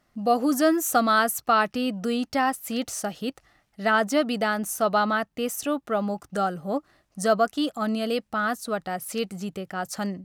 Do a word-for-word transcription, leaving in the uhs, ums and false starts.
Bahujan Samaj party दुईटा सिटसहित राज्य विधानसभामा तेस्रो प्रमुख दल हो जबकि अन्यले पाँचवटा सिट जितेका छन्।